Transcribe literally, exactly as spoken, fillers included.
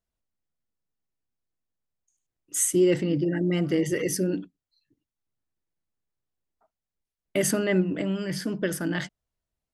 Sí, definitivamente, es es un es un em un es un personaje